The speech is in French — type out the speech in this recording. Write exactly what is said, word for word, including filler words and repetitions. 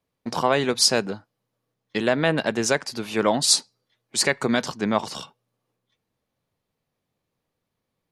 Son travail l'obsède et l'amène à des actes de violence, jusqu'à commettre des meurtres.